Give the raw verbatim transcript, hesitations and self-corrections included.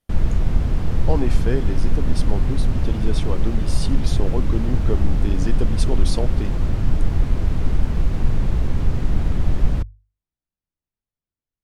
En effet, les établissements d'hospitalisation à domicile sont reconnus comme des établissements de santé.